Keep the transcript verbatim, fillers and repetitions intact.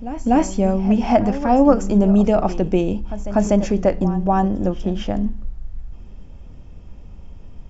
Last year, we had the fireworks in the middle of the bay, concentrated in one location.